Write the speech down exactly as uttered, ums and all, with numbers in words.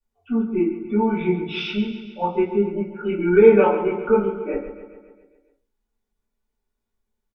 tous les doujinshi ont été distribués lors des comités.